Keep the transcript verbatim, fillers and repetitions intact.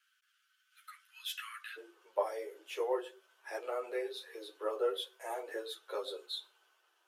The group was started by Jorge Hernandez, his brothers, and his cousins.